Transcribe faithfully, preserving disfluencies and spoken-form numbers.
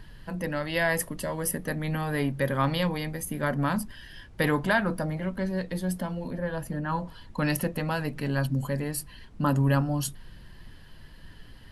Antes no había escuchado ese término de hipergamia, voy a investigar más, pero claro, también creo que ese- eso está muy relacionado con este tema de que las mujeres maduramos